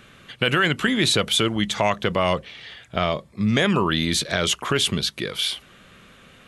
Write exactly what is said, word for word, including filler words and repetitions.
Now, during the previous episode, we talked about uh, memories as Christmas gifts.